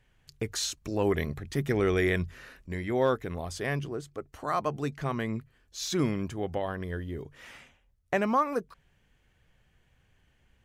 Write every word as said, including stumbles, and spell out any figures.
exploding, particularly in New York and Los Angeles, but probably coming soon to a bar near you. And among the